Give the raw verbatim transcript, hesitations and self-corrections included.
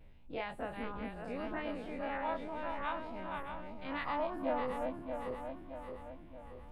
Yes, that's not what I do with my Instagram. And I always